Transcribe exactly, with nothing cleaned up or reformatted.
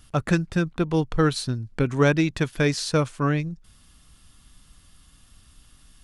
a contemptible person but ready to face suffering.